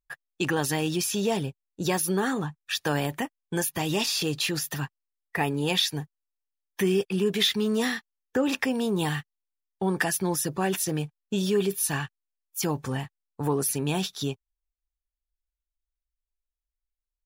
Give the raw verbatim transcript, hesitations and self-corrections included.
И глаза ее сияли. Я знала, что это настоящее чувство. Конечно. Ты любишь меня, только меня. Он коснулся пальцами ее лица. Теплое, волосы мягкие.